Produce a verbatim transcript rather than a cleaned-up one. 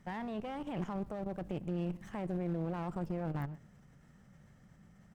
แล้วอันนี้ก็เห็นทำตัวปกติดีใครจะไปรู้เราเขาคิดแบบนั้น